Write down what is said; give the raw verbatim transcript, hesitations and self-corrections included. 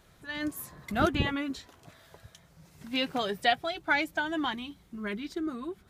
No damage. The vehicle is definitely priced on the money and ready to move.